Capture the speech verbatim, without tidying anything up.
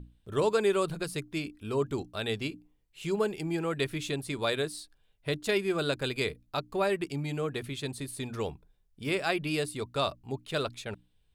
రోగనిరోధక శక్తి లోటు అనేది human immuno deficiency virus, HIV వల్ల కలిగే acquired immuno deficiency syndrome, AIDS యొక్క ముఖ్య లక్షణం.